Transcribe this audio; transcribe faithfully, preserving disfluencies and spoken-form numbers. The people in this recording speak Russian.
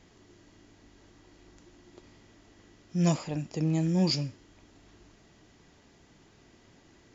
нахрен ты мне нужен